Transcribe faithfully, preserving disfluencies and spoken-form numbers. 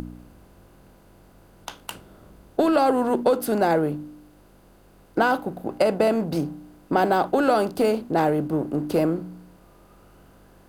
ụlọ ruru otu narị n'akụkụ ebe m bi, mana ụlọ nke narị bụ nke m.